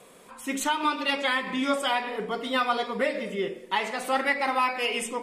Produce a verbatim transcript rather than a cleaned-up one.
शिक्षा मंत्री चाहे डीओ साहब बतिया वाले को भेज दीजिए, इसका सर्वे करवा के इसको